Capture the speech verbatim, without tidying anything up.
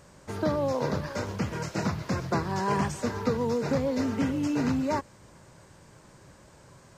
Paso todo el día.